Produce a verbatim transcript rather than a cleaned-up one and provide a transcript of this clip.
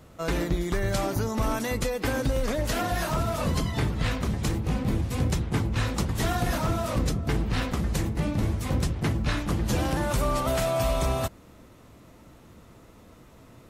नीले आसमाने के तले